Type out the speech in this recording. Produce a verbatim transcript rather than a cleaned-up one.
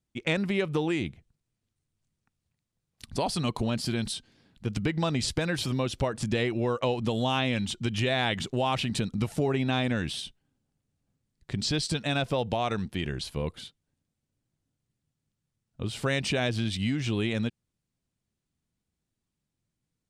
the envy of the league. It's also no coincidence that the big money spenders for the most part today were, oh, the Lions, the Jags, Washington, the forty-niners. Consistent N F L bottom feeders, folks. Those franchises usually, and the